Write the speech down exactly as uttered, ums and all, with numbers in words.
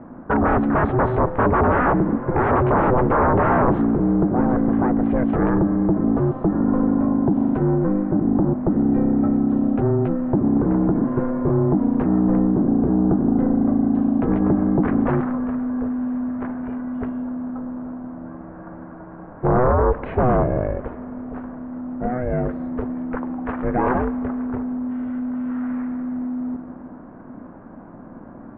Christmas shit together. Now we're counting down days. One less to fight the future. Okay. There he is. You got him?